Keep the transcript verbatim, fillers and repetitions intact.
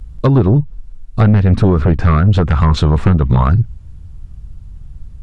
A little. I met him two or three times at the house of a friend of mine.